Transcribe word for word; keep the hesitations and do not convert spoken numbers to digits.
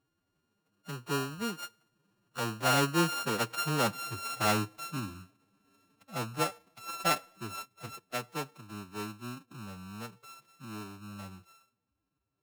and the weak and wider selection of society, a that fact is expected to be ready in the next few months.